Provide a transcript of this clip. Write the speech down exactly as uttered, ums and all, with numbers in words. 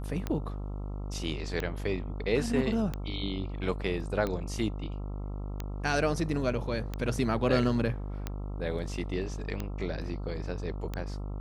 Facebook. Sí, eso era en Facebook. Ese ah, no y lo que es Dragon City. Ah, Dragon City nunca lo jugué, pero sí, me acuerdo el nombre. Dragon City es un clásico de esas épocas.